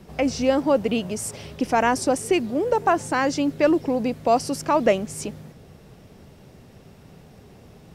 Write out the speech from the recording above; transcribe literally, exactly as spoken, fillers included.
É Jean Rodrigues, que fará sua segunda passagem pelo clube Poços Caldense.